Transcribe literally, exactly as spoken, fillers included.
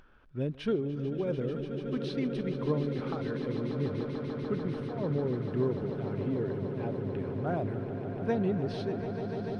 Then too, the weather, which seemed to be growing hotter every minute, would be far more endurable out here in Avondale Manor than in the city.